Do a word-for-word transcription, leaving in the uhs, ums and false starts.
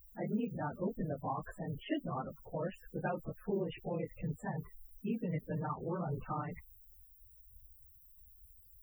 I need not open the box, and should not, of course, without the foolish boy's consent, even if the knot were untied.